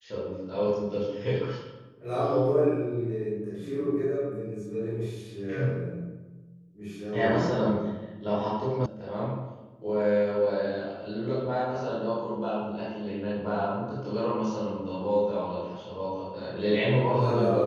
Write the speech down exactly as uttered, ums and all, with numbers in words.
شاء الله تفضل تاكل. لا، موضوع ال- التقشير وكده بالنسبة لي مش مش يعني قوي يعني. مثلا لو حطوك مثلا تمام و... وقالوا لك بقى مثلا اللي هو كل بقى من الاكل اللي هناك بقى، ممكن تجرب مثلا الضفادع ولا الحشرات ولا للعلم برضه لا، ان لا،